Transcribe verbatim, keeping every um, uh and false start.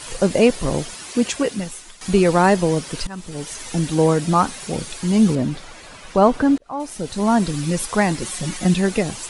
sixth of April, which witnessed the arrival of the Temples and Lord Montfort in England, welcomed also to London Miss Grandison and her guests.